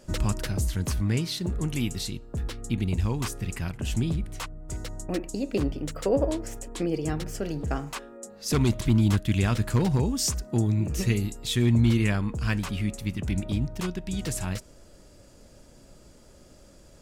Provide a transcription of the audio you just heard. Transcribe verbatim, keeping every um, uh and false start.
Podcast Transformation und Leadership. Ich bin dein Host Ricardo Schmid. Und ich bin dein Co-Host Miriam Soliva. Somit bin ich natürlich auch der Co-Host. Und hey, schön Miriam, habe ich dich heute wieder beim Intro dabei. Das heisst,